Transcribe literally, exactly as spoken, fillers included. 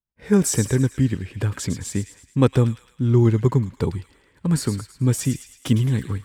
Health ꯁꯦꯟꯇꯔꯅ ꯄꯤꯔꯤꯕ ꯍꯤꯗꯥꯛꯁꯤꯡ ꯑꯁꯤ ꯃꯇꯝ ꯂꯣꯏꯔꯕꯒꯨꯝ ꯇꯧꯋꯤ ꯑꯃꯁꯨꯡ ꯃꯁꯤ ꯀꯤꯅꯤꯡꯉꯥꯏ ꯑꯣꯏ꯫